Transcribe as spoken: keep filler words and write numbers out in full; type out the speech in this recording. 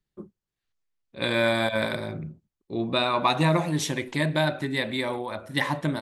آه، وب- وبعديها اروح للشركات بقى، ابتدي ابيعه، ابتدي حتى